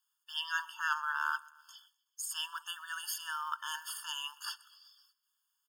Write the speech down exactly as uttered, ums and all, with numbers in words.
being on camera, saying what they really feel and think,